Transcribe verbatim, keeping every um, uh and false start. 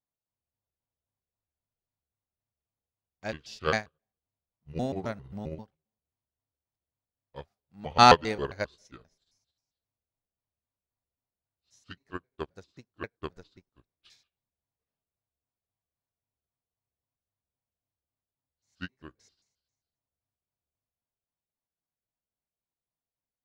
अच्छा more of Mahadev Rahasya, secret of the secret of the secret, secrets.